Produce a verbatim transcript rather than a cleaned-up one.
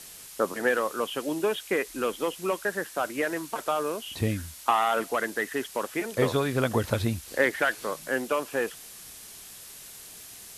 Lo primero. Lo segundo es que los dos bloques estarían empatados sí. al cuarenta y seis por ciento. Eso dice la encuesta, sí. Exacto. Entonces,